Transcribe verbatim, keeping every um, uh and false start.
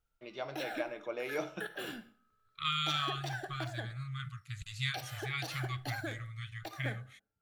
definitivamente me queda en el colegio. Ay, parce, menos mal, porque si se, si se va echando a perder uno, yo creo.